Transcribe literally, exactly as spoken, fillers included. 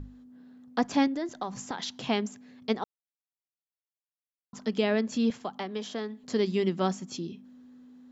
Attendance of such camps and a guarantee for admission to the university.